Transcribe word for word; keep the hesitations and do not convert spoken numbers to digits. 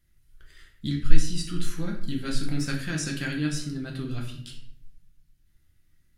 Il précise toutefois qu'il va se consacrer à sa carrière cinématographique.